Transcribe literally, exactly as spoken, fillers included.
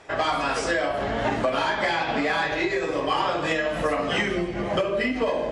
by myself, but I got the ideas, a lot of them from you, the people.